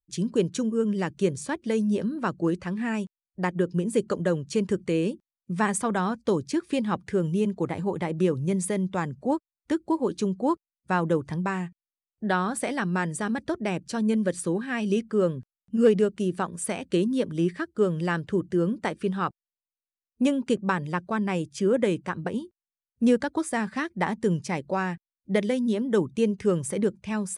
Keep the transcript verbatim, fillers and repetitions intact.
chính quyền trung ương là kiểm soát lây nhiễm vào cuối tháng hai, đạt được miễn dịch cộng đồng trên thực tế, và sau đó tổ chức phiên họp thường niên của Đại hội đại biểu Nhân dân toàn quốc, tức Quốc hội Trung Quốc, vào đầu tháng ba. Đó sẽ là màn ra mắt tốt đẹp cho nhân vật số hai Lý Cường, người được kỳ vọng sẽ kế nhiệm Lý Khắc Cường làm thủ tướng tại phiên họp. Nhưng kịch bản lạc quan này chứa đầy cạm bẫy. Như các quốc gia khác đã từng trải qua, đợt lây nhiễm đầu tiên thường sẽ được theo